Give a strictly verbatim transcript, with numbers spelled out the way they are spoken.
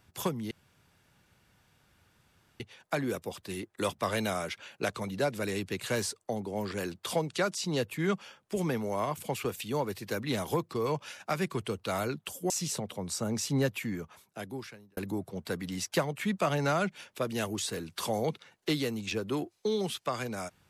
premiers à lui apporter leur parrainage. La candidate Valérie Pécresse engrangeait trente-quatre signatures. Pour mémoire, François Fillon avait établi un record avec au total trois mille six cent trente-cinq signatures. À gauche, Anne Hidalgo comptabilise quarante-huit parrainages, Fabien Roussel trente et Yannick Jadot onze parrainages.